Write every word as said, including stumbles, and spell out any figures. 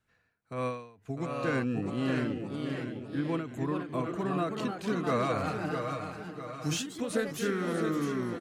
어, 보급된 어, 이, 이 일본의 코로나, 어, 코로나 키트가 구십 퍼센트